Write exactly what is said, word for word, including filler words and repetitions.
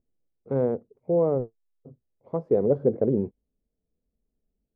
เอ่อพวกข้อเสียมันก็คือการได้ยิน